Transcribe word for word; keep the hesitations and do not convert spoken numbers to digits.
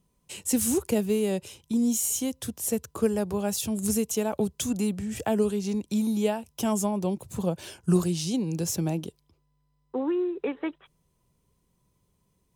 C'est vous qui avez euh, initié toute cette collaboration. Vous étiez là au tout début, à l'origine, il y a quinze ans donc, pour euh, l'origine de ce mag. Oui, effectivement.